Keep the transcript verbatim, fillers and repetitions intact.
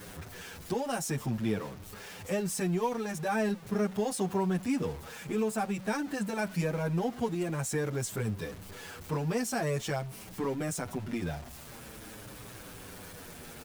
Todas se cumplieron. El Señor les da el reposo prometido, y los habitantes de la tierra no podían hacerles frente. Promesa hecha, promesa cumplida.